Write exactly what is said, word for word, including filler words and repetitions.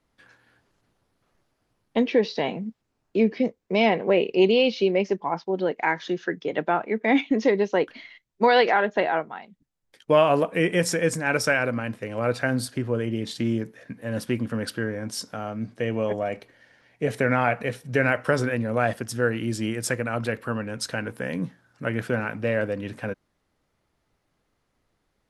Interesting. You can, man, wait, A D H D makes it possible to like actually forget about your parents or just like more like out of sight, out of mind. Well, a lo- it- it's it's an out of sight, out of mind thing. A lot of times, people with A D H D, and, and I'm speaking from experience, um, they will like, if they're not if they're not present in your life, it's very easy. It's like an object permanence kind of thing. Like if they're not there, then you kind of